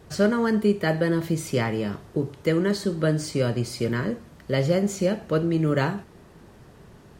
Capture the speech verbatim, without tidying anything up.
Persona o entitat beneficiària obté una subvenció addicional, l'Agència pot minorar